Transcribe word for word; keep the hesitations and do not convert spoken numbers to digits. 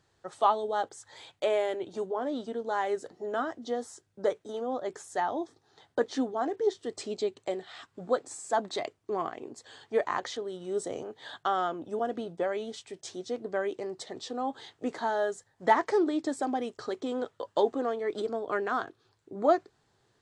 or follow-ups, and you want to utilize not just the email itself, but you want to be strategic in what subject lines you're actually using. Um, you want to be very strategic, very intentional, because that can lead to somebody clicking open on your email or not. What